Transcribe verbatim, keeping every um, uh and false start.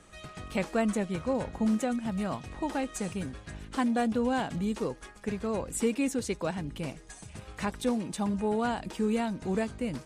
객관적이고 공정하며 포괄적인 한반도와 미국 그리고 세계 소식과 함께 각종 정보와 교양, 오락 등